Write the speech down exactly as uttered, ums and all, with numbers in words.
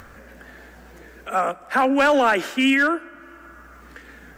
uh, how well I hear,